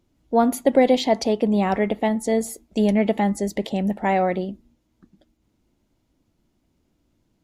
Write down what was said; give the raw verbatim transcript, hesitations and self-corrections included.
Once the British had taken the outer defences, the inner defences became the priority.